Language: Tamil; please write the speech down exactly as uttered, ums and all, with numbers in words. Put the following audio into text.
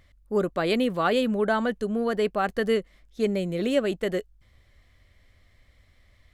ஒரு பயணி வாயை மூடாமல் தும்முவதை பார்த்தது என்னை நெளிய வைத்தது.